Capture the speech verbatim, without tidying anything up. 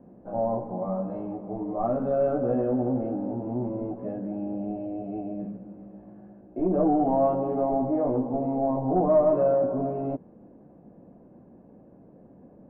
أخاف عليكم عذاب يوم كبير إلى الله مرجعكم وهو على كل